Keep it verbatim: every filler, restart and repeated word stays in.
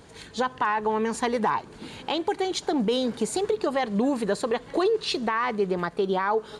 já pagam a mensalidade. É importante também que sempre que houver dúvida sobre a quantidade de material,